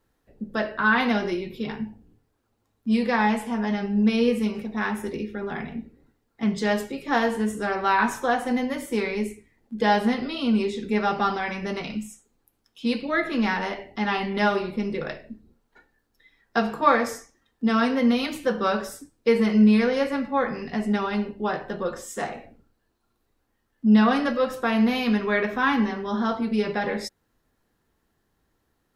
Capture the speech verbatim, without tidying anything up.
but I know that you can. You guys have an amazing capacity for learning. And just because this is our last lesson in this series doesn't mean you should give up on learning the names. Keep working at it, and I know you can do it. Of course, knowing the names of the books isn't nearly as important as knowing what the books say. Knowing the books by name and where to find them will help you be a better student.